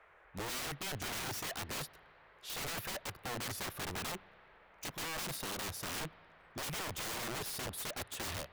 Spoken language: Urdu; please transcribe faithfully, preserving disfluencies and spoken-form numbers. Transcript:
موالٹی جولائی سے اگست، شرف اکتوبر سے فروری، چکوڑا سولہ سال، لیکن جولائی میں سب سے اچھا ہے۔